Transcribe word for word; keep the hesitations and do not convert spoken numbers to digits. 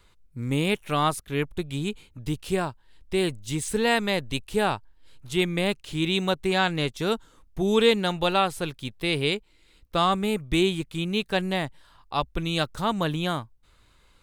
में ट्रांसक्रिप्ट गी दिक्खेआ ते जिसलै में दिक्खेआ जे में खीरी मतेहानै च पूरे नंबर हासल कीते हे तां में बेयकीनी कन्नै अपनियां अक्खां मलियां।